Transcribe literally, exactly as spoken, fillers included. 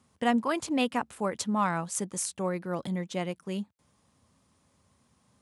But I'm going to make up for it tomorrow, said the Story Girl energetically.